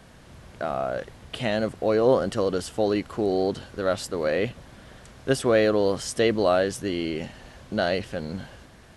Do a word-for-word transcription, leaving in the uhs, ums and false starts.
uh, can of oil until it is fully cooled the rest of the way. This way it'll stabilize the knife and